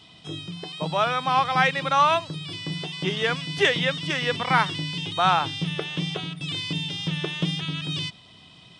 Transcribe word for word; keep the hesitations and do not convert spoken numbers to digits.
បើវិលមកកន្លែងនេះម្ដងជាយាមជាយាមជាយាមប្រាស់បាទ